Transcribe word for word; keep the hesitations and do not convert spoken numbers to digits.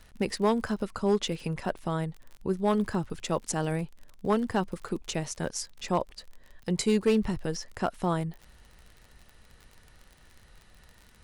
Mix one cup of cold chicken cut fine with one cup of chopped celery, one cup of cooked chestnuts, chopped, and two green peppers cut fine.